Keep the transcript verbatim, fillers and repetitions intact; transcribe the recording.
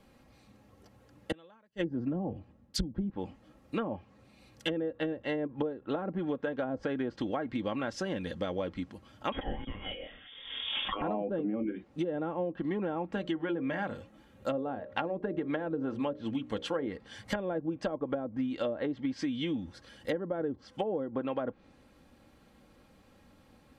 In a lot of cases, no. Two people, no. And, and and but a lot of people think I say this to white people. I'm not saying that about white people. I'm, I don't think. Community. Yeah, in our own community, I don't think it really matters a lot. I don't think it matters as much as we portray it. Kind of like we talk about the uh, H B C Us. Everybody's for it, but nobody.